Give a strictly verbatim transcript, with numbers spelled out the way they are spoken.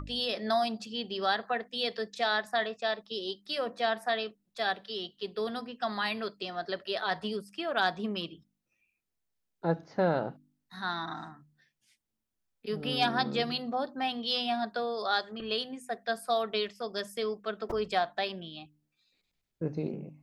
पड़ती है, नौ इंच की दीवार पड़ती है, तो चार साढ़े चार की एक की और चार साढ़े चार की एक की, दोनों की कंबाइंड होती है, मतलब कि आधी उसकी और आधी मेरी। अच्छा। हाँ, क्योंकि यहाँ हम्म। जमीन बहुत महंगी है, यहाँ तो आदमी ले ही नहीं सकता, सौ डेढ़ सौ गज से ऊपर तो कोई जाता ही नहीं है। जी।